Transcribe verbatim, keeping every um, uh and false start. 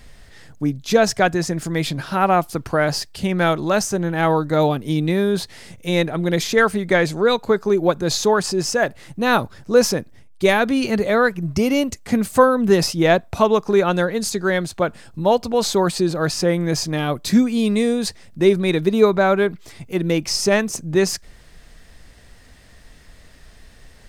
We just got this information hot off the press, came out less than an hour ago on E! News, and I'm going to share for you guys real quickly what the sources said. Now, listen, Gabby and Eric didn't confirm this yet publicly on their Instagrams, but multiple sources are saying this now to E! News. They've made a video about it. It makes sense. This